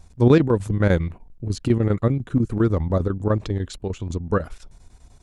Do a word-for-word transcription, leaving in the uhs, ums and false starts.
The labor of the men was given an uncouth rhythm by their grunting expulsions of breath.